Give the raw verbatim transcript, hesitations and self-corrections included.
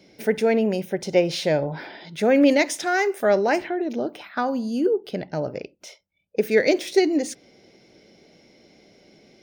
for joining me for today's show. Join me next time for a lighthearted look how you can elevate. If you're interested in this